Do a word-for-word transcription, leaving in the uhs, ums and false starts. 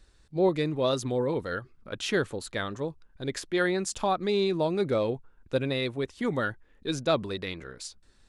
Morgan was, moreover, a cheerful scoundrel, and experience taught me long ago that a knave with humor is doubly dangerous.